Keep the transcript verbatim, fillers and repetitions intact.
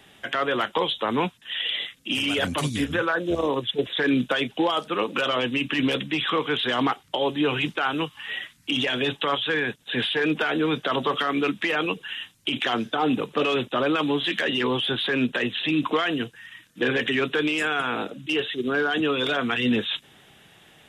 acá de la costa, ¿no? Y a partir del año sesenta y cuatro grabé mi primer disco que se llama Odio Gitano, y ya de esto hace sesenta años de estar tocando el piano y cantando, pero de estar en la música llevo sesenta y cinco años, desde que yo tenía diecinueve años de edad, imagínense.